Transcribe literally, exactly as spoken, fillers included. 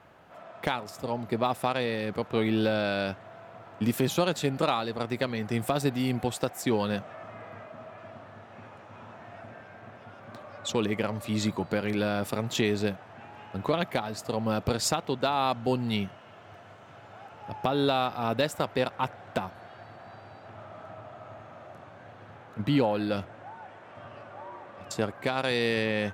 Karlstrom che va a fare proprio il, il difensore centrale praticamente in fase di impostazione. Sole gran fisico per il francese. Ancora Karlstrom pressato da Bonny. La palla a destra per Atta. Biol a cercare